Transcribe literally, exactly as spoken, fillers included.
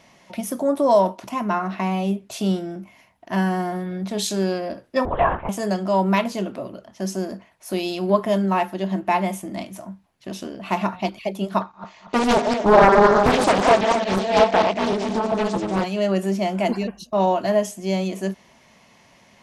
平时工作不太忙，还挺，嗯，就是任务量还是能够 manageable 的，就是属于 work and life 就很 balance 那一种，就是还好，还还挺好。就是我我我就是想说，就是因为本来对游戏中特别喜欢，因为我之前赶剧的时候那段时间也是